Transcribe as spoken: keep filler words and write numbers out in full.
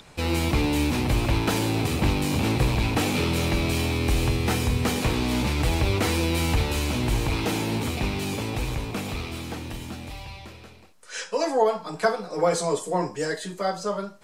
Hello everyone, I'm Kevin, otherwise known as Forum B X two five seven.